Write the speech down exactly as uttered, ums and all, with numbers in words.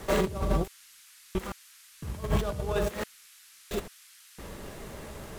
Hope your boys